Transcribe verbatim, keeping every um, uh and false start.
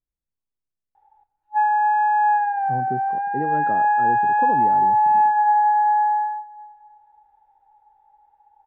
あ、本当ですか。え、でもなんか、あれですよね。好みはありますよね。